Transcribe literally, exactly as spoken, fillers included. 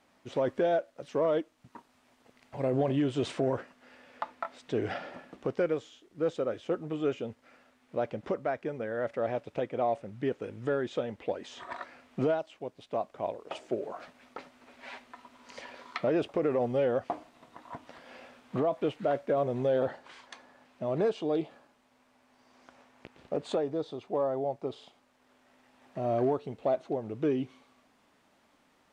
Just like that. That's right. What I want to use this for is to put that as, this at a certain position that I can put back in there after I have to take it off and be at the very same place. That's what the stop collar is for. I just put it on there, drop this back down in there. Now initially, let's say this is where I want this uh, working platform to be.